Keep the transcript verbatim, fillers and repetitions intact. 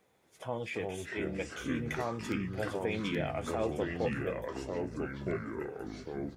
Townships in McKean County, Pennsylvania are south of Portland.